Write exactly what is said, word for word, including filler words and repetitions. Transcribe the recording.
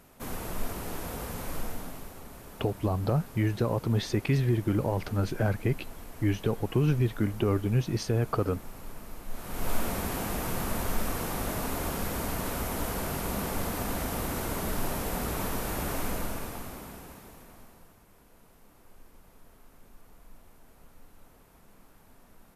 Toplamda yüzde altmış sekiz virgül altınız erkek, yüzde otuz virgül dördünüz ise kadın.